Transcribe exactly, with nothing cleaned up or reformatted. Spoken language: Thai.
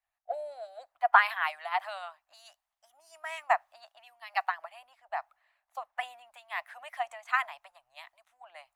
โอ้จะตายหายอยู่แล้วเธออีอีนี่แม่งแบบอีอีดิวงานกับต่างประเทศนี่คือแบบสุดตีนจริงๆอ่ะคือไม่เคยเจอชาติไหนเป็นอย่างเงี้ยนี่พูดเลย